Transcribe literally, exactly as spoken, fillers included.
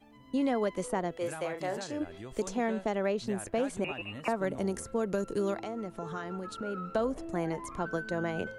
You know what the setup is there, don't you? The Terran Federation space navy discovered and explored both Uller and Niflheim, which made both planets public domain.